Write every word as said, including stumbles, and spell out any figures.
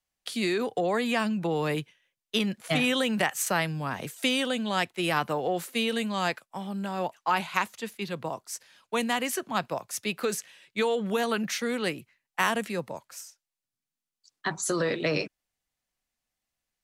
you or a young boy in yeah. feeling that same way, feeling like the other, or feeling like, oh, no, I have to fit a box, when that isn't my box because you're well and truly out of your box. Absolutely.